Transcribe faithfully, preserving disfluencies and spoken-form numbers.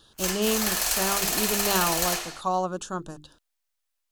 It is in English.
a name which sounds even now like the call of a trumpet.